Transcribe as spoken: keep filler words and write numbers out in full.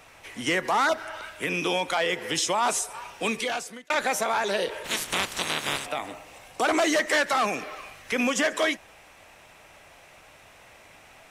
ये बात हिंदुओं का एक विश्वास, उनकी अस्मिता का सवाल है। पर मैं ये कहता हूं कि मुझे कोई